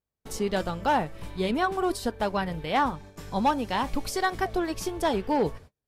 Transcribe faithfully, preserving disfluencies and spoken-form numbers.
지으려던 걸 예명으로 주셨다고 하는데요. 어머니가 독실한 카톨릭 신자이고